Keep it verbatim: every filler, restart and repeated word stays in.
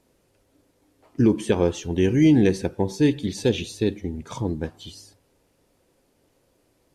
L'observation des ruines laisse à penser qu'il s'agissait d'une grande bâtisse.